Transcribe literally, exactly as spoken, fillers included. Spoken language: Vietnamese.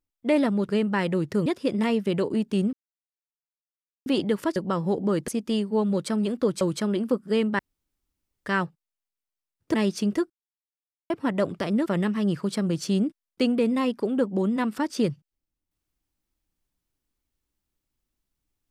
Đây là một game bài đổi thưởng nhất hiện nay về độ uy tín. Vị được phát được bảo hộ bởi City World, một trong những tổ chầu trong lĩnh vực game bài cao. Từ này chính thức phép hoạt động tại nước vào năm hai nghìn không trăm mười chín, tính đến nay cũng được bốn năm phát triển.